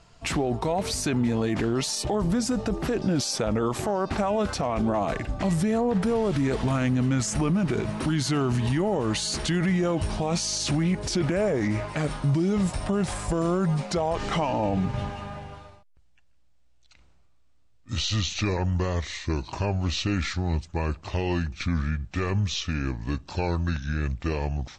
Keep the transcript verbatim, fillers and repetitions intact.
virtual golf simulators, or visit the fitness center for a Peloton ride. Availability at Langham is limited. Reserve your Studio Plus suite today at live preferred dot com. This is John Batchelor, conversation with my colleague Judy Dempsey of the Carnegie Endowment